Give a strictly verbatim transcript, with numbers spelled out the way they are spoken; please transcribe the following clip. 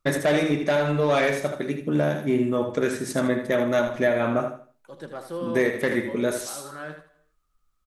me está limitando a esa película y no precisamente a una amplia gama ¿O te pasó de películas. alguna vez?